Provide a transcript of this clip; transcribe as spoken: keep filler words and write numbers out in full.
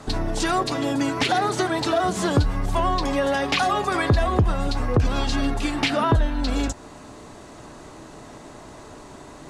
You're pulling me closer and closer, phone ringing like over and over, 'cause you keep calling me.